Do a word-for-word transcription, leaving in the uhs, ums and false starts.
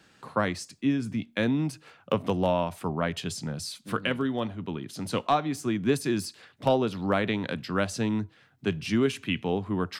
Christ is the end of the law for righteousness for mm-hmm. everyone who believes. And so obviously this is, Paul is writing addressing the Jewish people who were